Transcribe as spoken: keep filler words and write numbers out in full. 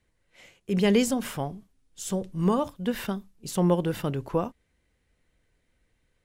Eh bien, les enfants sont morts de faim. Ils sont morts de faim de quoi ?